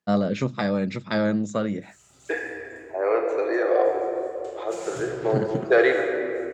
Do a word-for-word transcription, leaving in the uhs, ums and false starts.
لا لا، شوف حيوان، شوف حيوان صريح. حيوان سريع، حتى الاسم موجود تقريبا.